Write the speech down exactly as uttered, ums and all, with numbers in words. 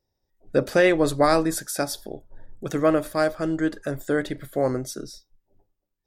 The play was wildly successful, with a run of five hundred thirty performances.